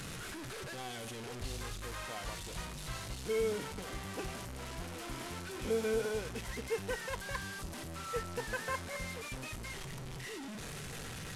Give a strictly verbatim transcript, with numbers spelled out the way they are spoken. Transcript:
No, dude, I'm doing this for fire. Watch this.